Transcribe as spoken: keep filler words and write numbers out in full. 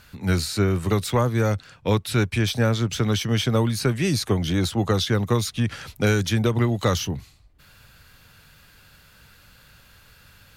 Z Wrocławia od pieśniarzy przenosimy się na ulicę Wiejską, gdzie jest Łukasz Jankowski. Dzień dobry, Łukaszu.